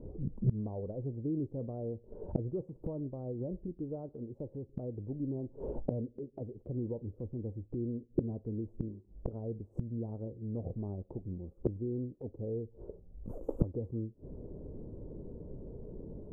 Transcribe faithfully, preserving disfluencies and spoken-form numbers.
mau. Da ist jetzt wenig dabei. Also du hast es vorhin bei Renfield gesagt und ich sage jetzt bei The Boogeyman. Ähm, ich, also ich kann mir überhaupt nicht vorstellen, dass ich den innerhalb der nächsten drei bis sieben Jahre nochmal gucken muss. Gesehen, okay, vergessen.